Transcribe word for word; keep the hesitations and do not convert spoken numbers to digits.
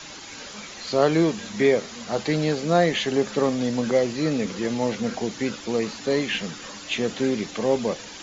салют сбер а ты не знаешь электронные магазины где можно купить плейстейшен четыре проба